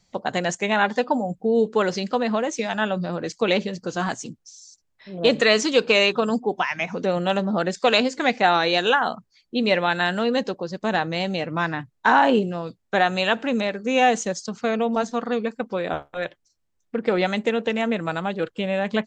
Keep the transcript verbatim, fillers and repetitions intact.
época, tenías que ganarte como un cupo, los cinco mejores iban a los mejores colegios y cosas así. Y No. entre eso yo quedé con un cupo de mejo- de uno de los mejores colegios que me quedaba ahí al lado. Y mi hermana no, y me tocó separarme de mi hermana. Ay, no, para mí el primer día de sexto fue lo más horrible que podía haber, porque obviamente no tenía a mi hermana mayor, quien era la